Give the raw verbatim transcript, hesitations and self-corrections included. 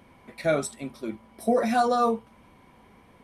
The coast include Port Hello.